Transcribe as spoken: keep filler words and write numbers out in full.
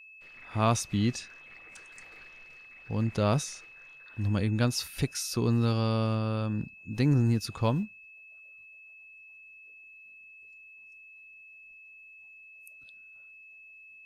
H-Speed. Und das. Nochmal eben ganz fix zu unserem Dingen hier zu kommen.